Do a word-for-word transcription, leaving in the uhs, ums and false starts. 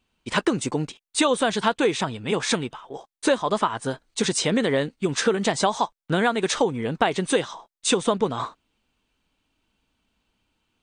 比他更具功底。就算是他对上也没有胜利把握。最好的法子就是前面的人用车轮战消耗，能让那个臭女人败阵最好。就算不能，